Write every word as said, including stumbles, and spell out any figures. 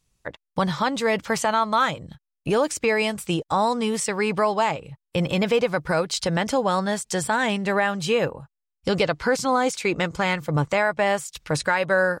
one hundred percent online. You'll experience the all-new Cerebral Way, an innovative approach to mental wellness designed around you. You'll get a personalized treatment plan from a therapist, prescriber,